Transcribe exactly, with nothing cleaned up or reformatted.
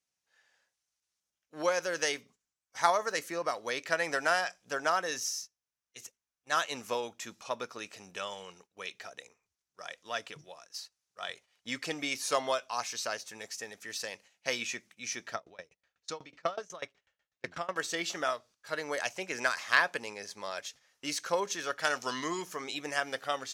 whether they, however they feel about weight cutting, they're not, they're not as, it's not in vogue to publicly condone weight cutting, right? Like it was, right? You can be somewhat ostracized to an extent if you're saying, hey, you should, you should cut weight. So because like the conversation about cutting weight, I think is not happening as much. These coaches are kind of removed from even having the conversation